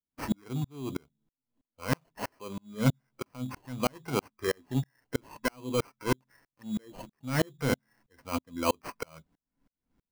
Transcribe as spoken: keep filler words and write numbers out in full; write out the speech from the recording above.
führen würde. Rechts von mir befand sich ein weiteres Pärchen, das sich darüber stritt, in welche Kneipe es nach dem Lautstark